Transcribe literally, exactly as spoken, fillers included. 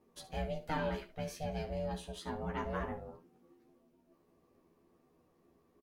evitan la especie debido a su sabor amargo.